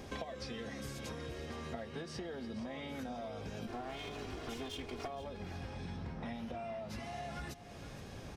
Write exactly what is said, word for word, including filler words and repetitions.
parts here. All right, this here is the main uh, brain, I guess you could call it. And uh,